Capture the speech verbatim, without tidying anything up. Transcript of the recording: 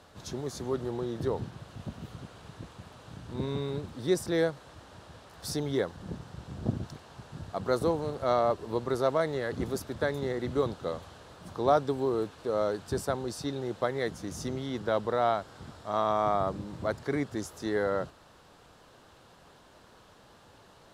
к чему сегодня мы идем. Если в семье образован, в образование и воспитание ребенка вкладывают те самые сильные понятия семьи, добра, открытости,